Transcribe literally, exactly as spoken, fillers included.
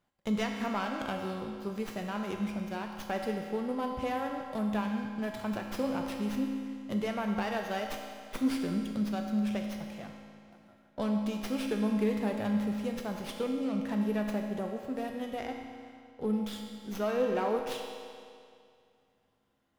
In der kann man, also so wie es der Name eben schon sagt, zwei Telefonnummern pairen und dann eine Transaktion abschließen, in der man beiderseits zustimmt, und zwar zum Geschlechtsverkehr. Und die Zustimmung gilt halt dann für vierundzwanzig Stunden und kann jederzeit widerrufen werden in der App und soll laut